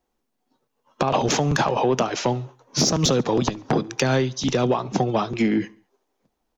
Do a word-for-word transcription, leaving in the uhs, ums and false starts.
八號風球好大風，深水埗營盤街依家橫風橫雨